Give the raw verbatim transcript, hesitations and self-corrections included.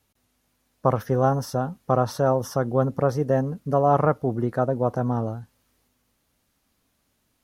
Perfilant-se per a ser el següent president de la República de Guatemala.